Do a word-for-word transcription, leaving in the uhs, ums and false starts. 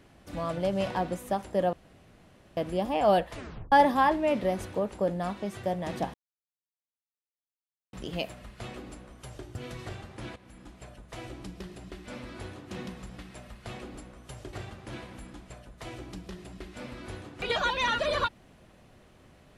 मामले में अब सख्त रवैया कर लिया है और हर हाल में ड्रेस कोड को नाफिज करना चाहती है।